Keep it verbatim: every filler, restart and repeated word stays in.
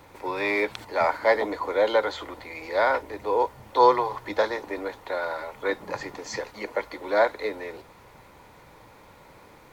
poder trabajar en mejorar la resolutividad de todo, todos los hospitales de nuestra red asistencial y en particular en el